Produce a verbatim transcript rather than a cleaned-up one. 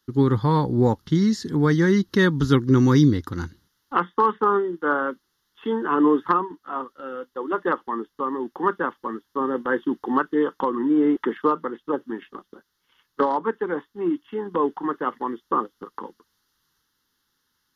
غورها واقعی است و یا ای که بزرگنمایی میکنن؟ اساساً در چین هنوز هم دولت افغانستان و حکومت افغانستان باعث حکومت قانونی کشور به رسمیت میشناسه. روابط رسمی چین با حکومت افغانستان است در کابل.